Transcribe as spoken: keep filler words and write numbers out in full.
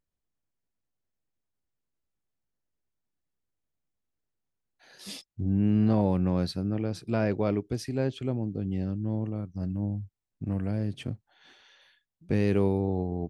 No, no, esa no las. La de Guadalupe sí la he hecho, la Mondoñedo no, la verdad no, no la he hecho. Pero,